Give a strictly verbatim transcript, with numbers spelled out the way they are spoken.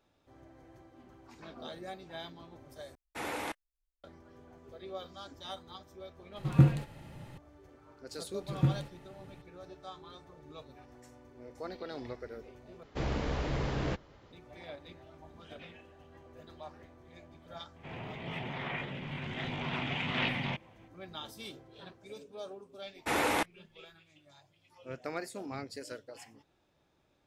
અને કાયદાની જાયમામાં ફસાય પરિવારના ચાર નામ સિવાય કોઈનો નામ અચ્છા શું પણ અમારા ખેતરમાં મેં ખેડવા જતા અમારા ઉપર હુમલો કર્યો કોને કોને હુમલો કર્યો હતો એક કે એક મોહમ્મદ અલી એના બાપ એક દીકરા અમે નાસી અને પિરોજપુરા રોડ ઉપર આવીને પિરોજ બોલાઈને અમે અહીંયા આવ્યા તમારી શું માંગ છે સરકાર સામે